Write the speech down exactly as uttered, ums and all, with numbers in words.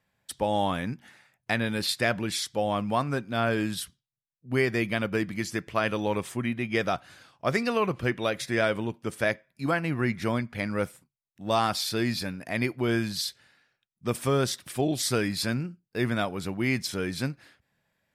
spine and an established spine, one that knows where they're going to be because they've played a lot of footy together. I think a lot of people actually overlook the fact you only rejoined Penrith last season, and it was the first full season, even though it was a weird season,